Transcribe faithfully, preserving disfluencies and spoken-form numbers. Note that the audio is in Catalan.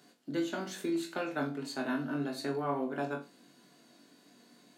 Deixa uns fills que el reemplaçaran en la seua obra de